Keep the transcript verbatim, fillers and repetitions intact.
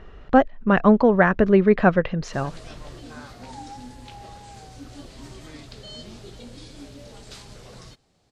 But my uncle rapidly recovered himself.